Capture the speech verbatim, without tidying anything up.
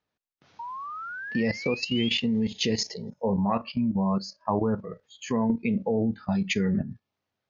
The association with jesting or mocking was, however, strong in Old High German.